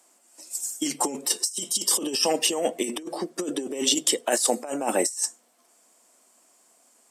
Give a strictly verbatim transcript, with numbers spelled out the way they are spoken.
Il compte six titres de champion et deux Coupes de Belgique à son palmarès.